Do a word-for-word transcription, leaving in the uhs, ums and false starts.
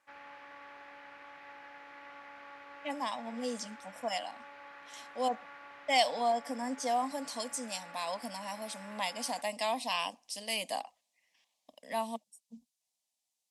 天呐，我们已经不会了。我对，我可能结完婚头几年吧，我可能还会什么买个小蛋糕啥之类的。然后